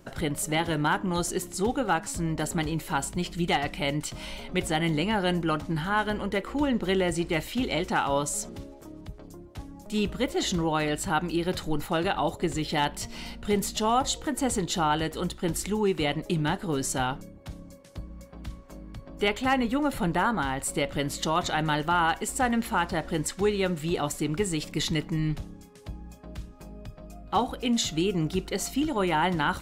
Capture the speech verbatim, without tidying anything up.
Prinz Sverre Magnus ist so gewachsen, dass man ihn fast nicht wiedererkennt. Mit seinen längeren blonden Haaren und der coolen Brille sieht er viel älter aus. Die britischen Royals haben ihre Thronfolge auch gesichert. Prinz George, Prinzessin Charlotte und Prinz Louis werden immer größer. Der kleine Junge von damals, der Prinz George einmal war, ist seinem Vater Prinz William wie aus dem Gesicht geschnitten. Auch in Schweden gibt es viel royalen Nachwuchs.